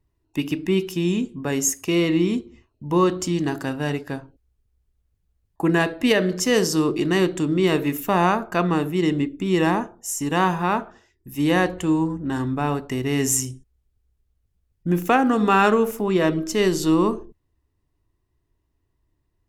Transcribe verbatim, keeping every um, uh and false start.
pikipiki, baiskeli, boti na kadhalika. Kuna pia michezo inayotumia vifaa kama vile mipira, silaha, viatu na mbao telezi. Mifano maarufu ya mchezo: